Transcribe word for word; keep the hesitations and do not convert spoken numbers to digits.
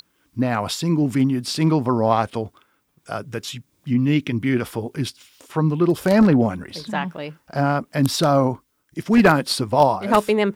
now, a single vineyard, single varietal uh, that's unique and beautiful is from the little family wineries. Exactly. Uh, and so if we don't survive... You're helping them